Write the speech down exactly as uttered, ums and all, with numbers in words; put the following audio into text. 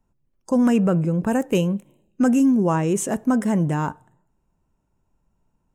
Kung may bagyong parating, maging wise at maghanda.